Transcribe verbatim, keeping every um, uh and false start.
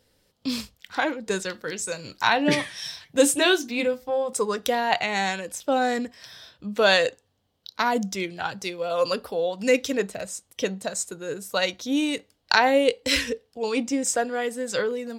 I'm a desert person. I don't... The snow's beautiful to look at, and it's fun, but I do not do well in the cold. Nick can attest can attest to this. Like, he... I... when we do sunrises early in the